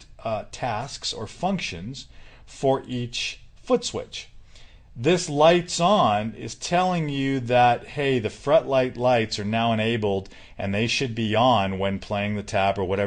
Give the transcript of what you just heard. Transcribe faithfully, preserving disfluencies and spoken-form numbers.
uh, tasks or functions for each foot switch. This lights on is telling you that, hey, the Fretlight lights are now enabled and they should be on when playing the tab or whatever